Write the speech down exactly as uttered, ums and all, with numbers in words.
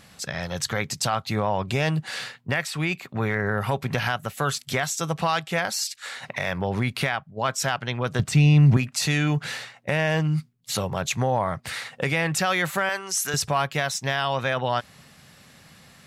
And it's great to talk to you all again. Next week, we're hoping to have the first guest of the podcast, and we'll recap what's happening with the team week two and so much more. Again, tell your friends. This podcast now available on